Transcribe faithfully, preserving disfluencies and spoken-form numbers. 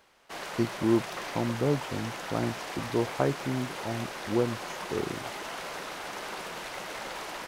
A group from Belgium plans to go hiking on Wednesday.